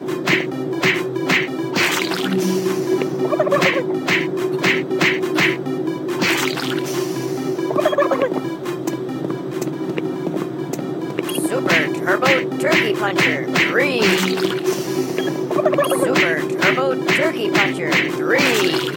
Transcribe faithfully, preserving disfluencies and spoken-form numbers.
Super Turbo Turkey Puncher three. Super Turbo Turkey Puncher three.